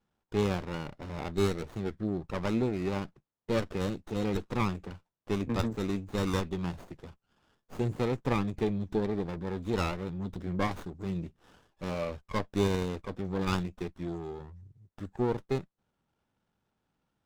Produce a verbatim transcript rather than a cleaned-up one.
per eh, avere sempre più cavalleria, perché c'è l'elettronica che li parzializza mm-hmm. la domestica. Senza elettronica i motori dovrebbero girare molto più in basso, quindi eh, coppie, coppie volanite più, più corte,